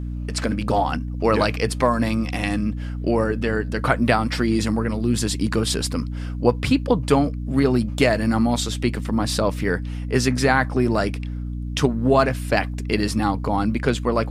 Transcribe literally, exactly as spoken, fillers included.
it's going to be gone, or yeah. like it's burning, and or they're they're cutting down trees and we're going to lose this ecosystem. What people don't really get, and I'm also speaking for myself here, is exactly like to what effect it is now gone, because we're like,